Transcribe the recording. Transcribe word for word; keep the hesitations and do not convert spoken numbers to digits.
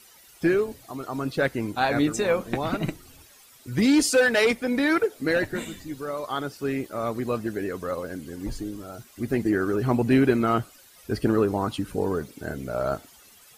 Two. I'm, I'm unchecking. Uh, me too. One. one. The Sir Nathan, dude. Merry Christmas to you, bro. Honestly, uh, we loved your video, bro, and, and we seem uh, we think that you're a really humble dude, and uh, this can really launch you forward. And uh,